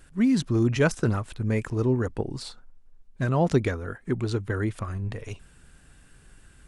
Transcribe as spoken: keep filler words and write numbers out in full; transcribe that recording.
breeze blew just enough to make little ripples, and altogether it was a very fine day.